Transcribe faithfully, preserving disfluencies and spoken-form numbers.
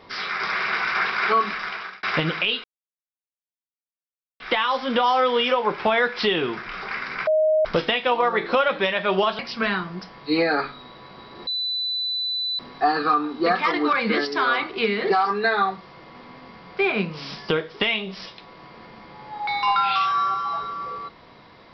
An eight thousand dollar lead over player two. But think of where we could have been if it wasn't next round. Yeah. As um, yeah. The category this time uh, is. Got them now. Things. Th things.